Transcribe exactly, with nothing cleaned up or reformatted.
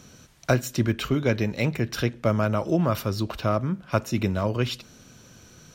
Als die Betrüger den Enkeltrick bei meiner Oma versucht haben, hat sie genau richtig